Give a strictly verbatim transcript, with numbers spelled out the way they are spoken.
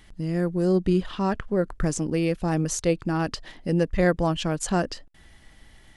There will be hot work presently, if I mistake not, in the Père Blanchard's hut.